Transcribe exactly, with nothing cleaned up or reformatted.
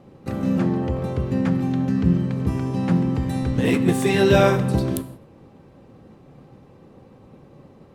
Make me feel loved.